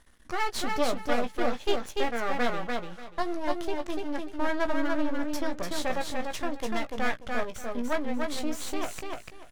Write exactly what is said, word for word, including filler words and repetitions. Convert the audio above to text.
Glad she did, but I feel heaps better already. Only I keep thinking of poor little Maria Matilda shut up in the trunk in that dark place, and wondering if she's sick.